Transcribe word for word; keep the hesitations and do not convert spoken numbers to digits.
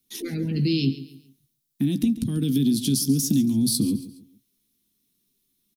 That's where I want to be. And I think part of it is just listening also.